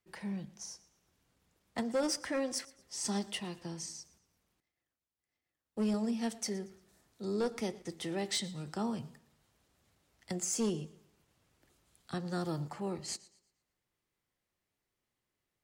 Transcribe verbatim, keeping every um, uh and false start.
currents. And those currents sidetrack us. We only have to look at the direction we're going and see, I'm not on course.